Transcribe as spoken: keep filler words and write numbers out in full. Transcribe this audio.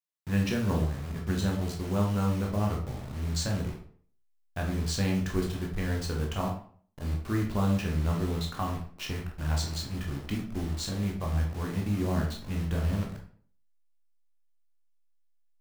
In a general way, it resembles the well-known Nevada ball in Yosemite, having the same twisted appearance at the top and the pre-plunge and numberless cone-shaped masses into a deep pool seventy-five or eighty yards in diameter.